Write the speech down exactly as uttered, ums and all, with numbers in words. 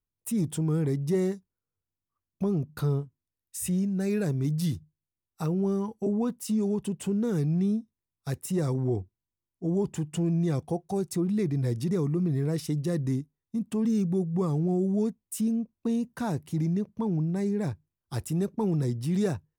tí ìtumọ̀ rẹ̀ jẹ́ pọ́n kan sí náírà méjì. Àwọn owó tí owó tuntun náà ní àti àwọ̀ owó tuntun ni àkọ́kọ́ tí orílẹ̀-èdè Nàìjíríà olómìnira ṣe jáde nítorí gbogbo àwọn owó tí ń pín káàkiri ní pọ́ùn náírà àti ní pọ́ùn Nàìjíríà